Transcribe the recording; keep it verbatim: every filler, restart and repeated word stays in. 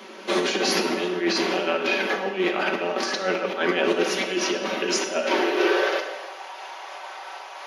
which is the main reason that I probably I have not started up my man list yet, is that